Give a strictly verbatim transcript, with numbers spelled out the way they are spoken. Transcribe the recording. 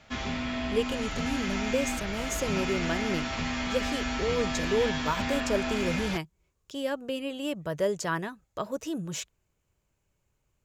लेकिन इतने लंबे समय से मेरे मन में यही ओल जलोल बातें चलती रही हैं कि अब मेरे लिए बदल जाना बहुत ही मुश्किल